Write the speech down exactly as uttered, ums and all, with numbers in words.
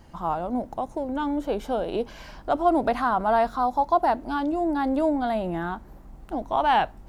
ค่ะแล้วหนูก็คือนั่งเฉยๆแล้วพอหนูไปถามอะไรเขาเขาก็แบบงานยุ่งงานยุ่งอะไรอย่างเงี้ยหนูก็แบบ